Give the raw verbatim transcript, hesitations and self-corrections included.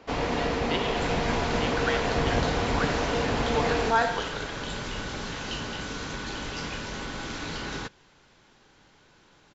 increased for his livelihood.